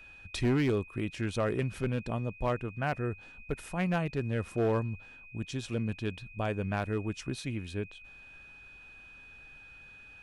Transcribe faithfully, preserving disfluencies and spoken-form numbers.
Material creatures are infinite on the part of matter, but finite in their form, which is limited by the matter which receives it.